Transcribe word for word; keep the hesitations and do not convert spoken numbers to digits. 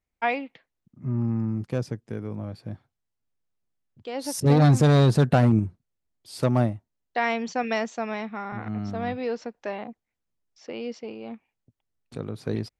Height. हम्म कह सकते हैं दोनों वैसे। कह सकते सही हैं। आंसर है वैसे टाइम, समय। टाइम, समय, समय, हाँ समय हम्म भी हो सकता है। सही है, सही है। चलो सही।